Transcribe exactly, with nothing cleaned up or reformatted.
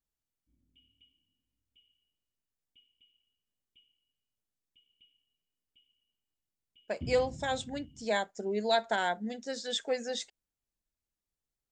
Ele faz muito teatro e lá está. Muitas das coisas